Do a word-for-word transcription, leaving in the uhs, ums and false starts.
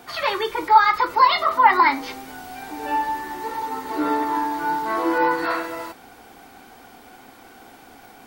Maybe we could go out to play before lunch.